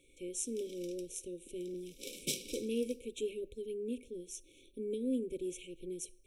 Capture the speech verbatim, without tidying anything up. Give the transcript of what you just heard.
This and the whole Ostov family, but neither could you help loving Nicholas and knowing that his happiness